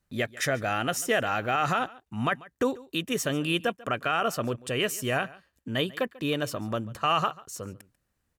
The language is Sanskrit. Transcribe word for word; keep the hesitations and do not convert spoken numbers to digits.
यक्षगानस्य रागाः मट्टु इति सङ्गीतप्रकारसमुच्चयस्य नैकट्येन सम्बद्धाः सन्ति।